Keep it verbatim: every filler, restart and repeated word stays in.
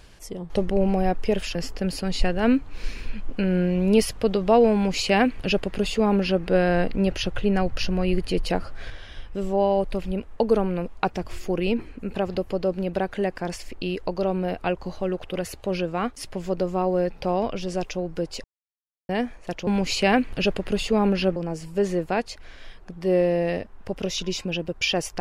To było moja pierwsze z tym sąsiadem. Nie spodobało mu się, że poprosiłam, żeby nie przeklinał przy moich dzieciach. Wywołało to w nim ogromny atak furii. Prawdopodobnie brak lekarstw i ogromy alkoholu, które spożywa, spowodowały to, że zaczął być Zaczął mu się, że poprosiłam, żeby nas wyzywać, gdy poprosiliśmy, żeby przestał.